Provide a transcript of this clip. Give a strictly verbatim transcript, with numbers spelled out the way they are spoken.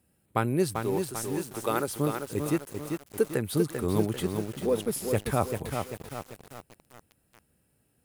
پننس دوستس سٕنٛدس دکانس منٛز أژتھ تہٕ تٔمۍ سٕنٛز کٲم وٕچھتھ گوس بہٕ سٮ۪ٹھاہ خۄش۔